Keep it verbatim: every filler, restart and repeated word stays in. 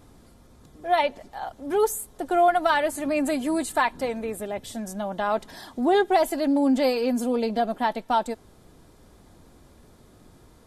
Right. Uh, Bruce, the coronavirus remains a huge factor in these elections, no doubt. Will President Moon Jae-in's ruling Democratic Party